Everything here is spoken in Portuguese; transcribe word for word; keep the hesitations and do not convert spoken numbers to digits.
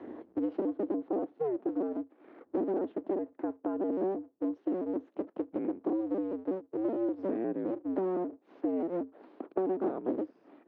Deixa eu fazer falar certo agora. Mas eu acho que era caparana. Não sei o mosquito que tem ouvido. Sério? Tá, sério. O negócio.